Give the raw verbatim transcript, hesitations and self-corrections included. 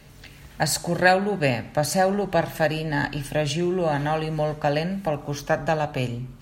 Escorreu-lo bé, passeu-lo per farina i fregiu-lo en oli molt calent pel costat de la pell.